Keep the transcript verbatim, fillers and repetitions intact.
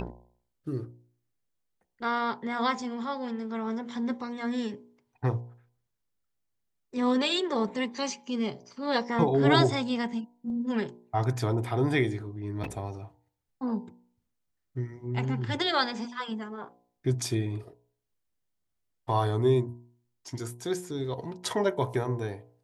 응. 나, 내가 지금 하고 있는 거랑 완전 반대 방향인 어. 연예인도 어떨까 싶긴 해. 그거 약간 그런 오. 세계가 되게 궁금해. 아, 그치. 완전 다른 세계지, 거긴. 맞아, 맞아. 어. 약간 음, 그들만의 세상이잖아. 그치. 와, 연예인 진짜 스트레스가 엄청 날 것 같긴 한데.